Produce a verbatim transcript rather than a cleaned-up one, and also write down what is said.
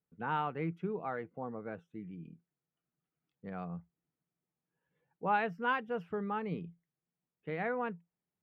Now they too are a form of S T D. You know, well, it's not just for money. Okay, everyone